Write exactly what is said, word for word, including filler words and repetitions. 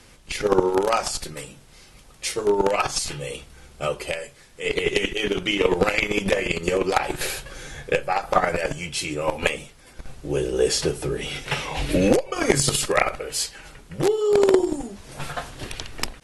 Trust me. Trust me. Okay? It, it, it'll be a rainy day in your life if I find out you cheat on me with a list of three. One million subscribers. Woo!